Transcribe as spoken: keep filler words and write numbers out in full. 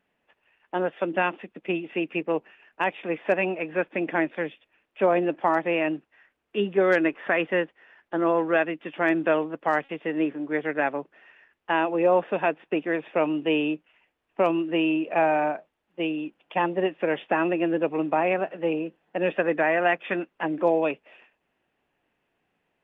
And it's fantastic to see people actually sitting, existing councillors, join the party and eager and excited and all ready to try and build the party to an even greater level. Uh, we also had speakers from the from the uh, the candidates that are standing in the Dublin by the inner city by-election and Galway.